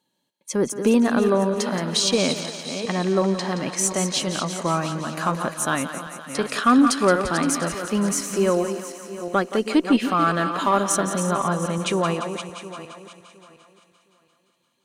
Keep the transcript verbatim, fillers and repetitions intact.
So it's been a long-term shift and a long-term extension of growing my comfort zone to come to a place where things feel like they could be fun and part of something that I would enjoy.